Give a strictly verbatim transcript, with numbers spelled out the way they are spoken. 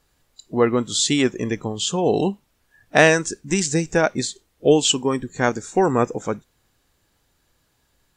we're going to see it in the console, and this data is also going to have the format of a